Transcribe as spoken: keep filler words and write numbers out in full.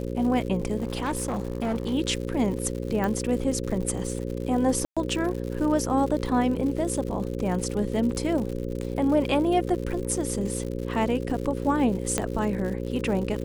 and went into the castle, and each prince danced with his princess, and the soldier, who was all the time invisible, danced with them too. And when any of the princesses had a cup of wine set by her, he drank it